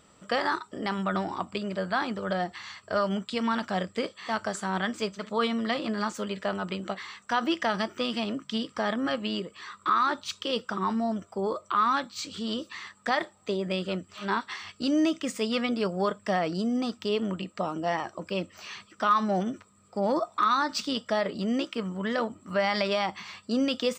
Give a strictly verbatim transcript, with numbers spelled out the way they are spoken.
தான் நம்பணும் அப்படிங்கிறது தான் இதோட முக்கியமான கருத்து. தாக்கா சாரன்ஸ் இந்த போயமில் என்னெல்லாம் சொல்லியிருக்காங்க அப்படின்னு பா கவி कहते हैं कि कर्मवीर आज के कामों को आज ही कर தேதை இன்னைக்கு செய்ய வேண்டிய ஒர்க்கை இன்னைக்கே முடிப்பாங்க. ஓகே, காமோம் கோ ஆஜ் ஹி கர் இன்னைக்கு உள்ள வேலையை இன்னைக்கே